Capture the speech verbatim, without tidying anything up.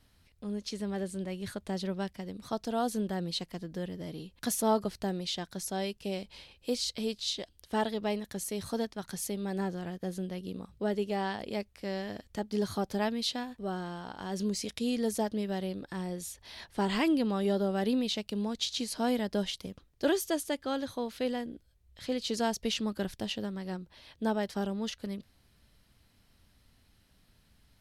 اون چیز ما در زندگی خود تجربه کردیم. خاطرها زنده میشه که دوره داری. قصه ها گفته میشه، قصه هایی که هیچ هیچ فرقی بین قصه خودت و قصه ما نداره در زندگی ما. و دیگه یک تبدیل خاطره میشه و از موسیقی لذت میبریم، از فرهنگ ما یادآوری میشه که ما چی چیزهایی را داشتیم. درست است که حال خب فعلا خیلی چیزا از پیش ما گرفته شده، مگم نباید فراموش کنیم.